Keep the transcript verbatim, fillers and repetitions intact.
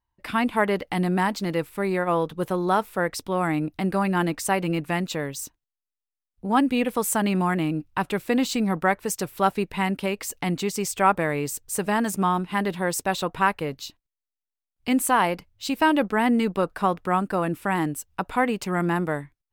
kind-hearted and imaginative four-year-old with a love for exploring and going on exciting adventures. One beautiful sunny morning, after finishing her breakfast of fluffy pancakes and juicy strawberries, Savannah's mom handed her a special package. Inside, she found a brand new book called Bronco and Friends, A Party to Remember.